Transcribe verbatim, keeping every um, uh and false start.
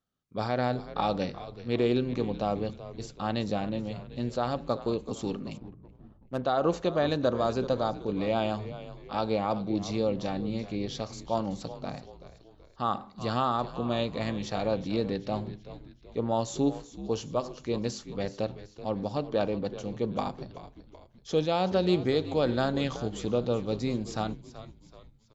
बहरहाल आ गए। मेरे इल्म के मुताबिक इस आने जाने में इन साहब का कोई कसूर नहीं। मैं तारुफ के पहले दरवाजे तक आपको ले आया हूँ। आगे आप बूझिए और जानिए कि ये शख्स कौन हो सकता है। हाँ, यहाँ आपको मैं एक अहम इशारा दिए देता हूँ कि मौसूफ खुशबख्त के निस्फ बेहतर और बहुत प्यारे बच्चों के बाप हैं। शुजाअत अली बेग को अल्लाह ने खूबसूरत और वजी इंसान